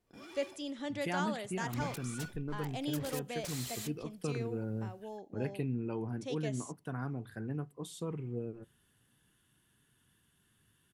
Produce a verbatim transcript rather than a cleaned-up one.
fifteen hundred dollars. That helps. Uh, any little bit that you can do uh, will, will ولكن لو هنقول ان اكتر عمل خلينا اتأثر